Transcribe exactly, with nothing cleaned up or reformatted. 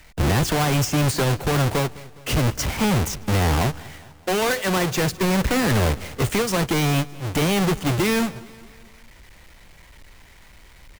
And that's why he seems so, quote-unquote, content now. Or am I just being paranoid? It feels like a damned if you do,